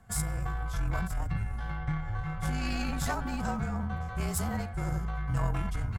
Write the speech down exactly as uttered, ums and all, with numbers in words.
Say she once had me. She showed me her room. Isn't it good? Norwegian